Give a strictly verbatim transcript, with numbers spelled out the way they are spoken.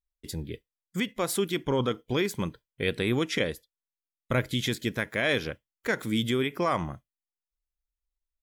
Ведь по сути Product Placement – это его часть. Практически такая же, как видеореклама.